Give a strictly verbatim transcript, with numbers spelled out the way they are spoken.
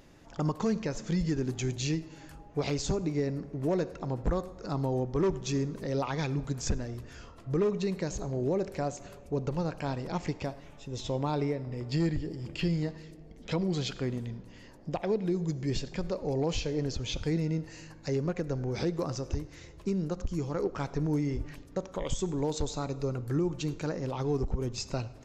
ama coinkaas freegeeda la joojiyay waxay soo dhigeen wallet ama brot ama blockchain ee lacagaha lagu gudsanayay blockchain-kaas ama wallet-kaas wadamada qaar ee Afrika sida Soomaaliya, Nigeria iyo Kenya kama uusan shaqeynaynin dacwad lagu gudbiyay shirkadda oo loo sheegay inaysan shaqeynaynin ay marka dambe waxay go'aansatay in dadkii hore u qaatay mooyee dadka cusub loo soo saari doono blockchain kale ee lacagooda ku wareejistaan